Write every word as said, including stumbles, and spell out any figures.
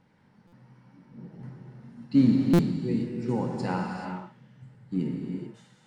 第一位作家也